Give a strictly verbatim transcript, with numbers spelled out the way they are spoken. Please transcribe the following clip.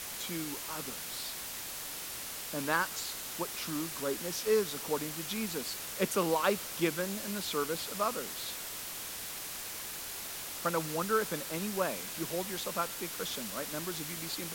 to others. And that's what true greatness is, according to Jesus. It's a life given in the service of others. Friend, I wonder if in any way you hold yourself out to be a Christian, right? Members of U B C in